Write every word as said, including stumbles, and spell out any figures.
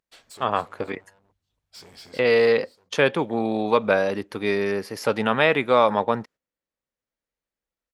Ah, ho Insomma, capito. sì, sì, sì. E cioè tu, vabbè, hai detto che sei stato in America, ma quanti